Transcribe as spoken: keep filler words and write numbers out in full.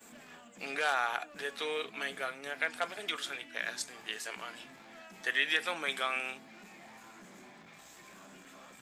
Enggak, dia tuh megangnya kan, kami kan jurusan I P S nih di S M A nih. Jadi dia tuh megang